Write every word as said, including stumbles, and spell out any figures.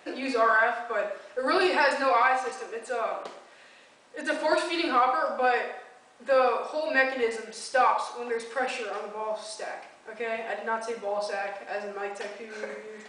use R F, but it really has no eye system. It's a, it's a force-feeding hopper, but the whole mechanism stops when there's pressure on the ball stack. Okay, I did not say ball sack, as in Mike Tech P V.